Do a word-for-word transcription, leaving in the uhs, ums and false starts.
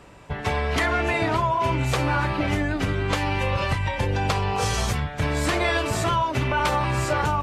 Carry me home just like you.